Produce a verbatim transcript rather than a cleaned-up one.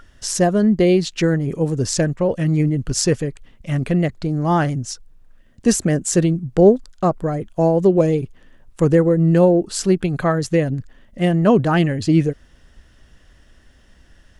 seven days' journey over the Central and Union Pacific and connecting lines. This meant sitting bolt upright all the way, for there were no sleeping cars then, and no diners either.